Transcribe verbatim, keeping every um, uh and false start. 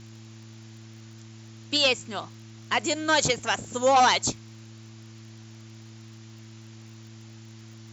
песню одиночество сволочь.